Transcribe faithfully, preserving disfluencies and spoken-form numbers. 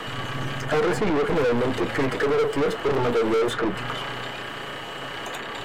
Ha recibido generalmente críticas negativas por la mayoría de los críticos.